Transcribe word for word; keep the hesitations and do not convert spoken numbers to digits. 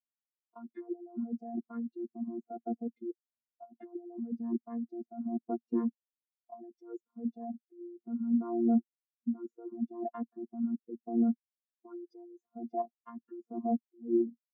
ପଚାଶ ହଜାର ଆଠଶହ ତିପନ, ପଇଁଚାଳିଶ ହଜାର ଆଠଶହ ଦୁଇ।